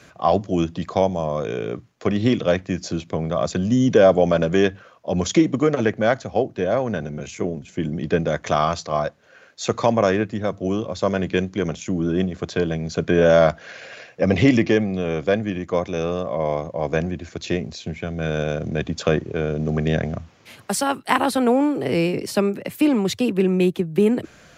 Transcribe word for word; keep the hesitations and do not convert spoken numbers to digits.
afbrud, de kommer øh, på de helt rigtige tidspunkter. Altså lige der, hvor man er ved og måske begynder at lægge mærke til, hov, det er jo en animationsfilm i den der klare streg. Så kommer der et af de her brud, og så man igen bliver man suget ind i fortællingen. Så det er jamen, helt igennem øh, vanvittigt godt lavet og, og vanvittigt fortjent, synes jeg, med, med de tre øh, nomineringer. Og så er der så nogen, øh, som film måske vil make win.